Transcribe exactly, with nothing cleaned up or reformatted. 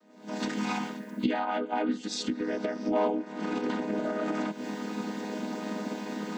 Yeah, I, I was just stupid right there. Whoa.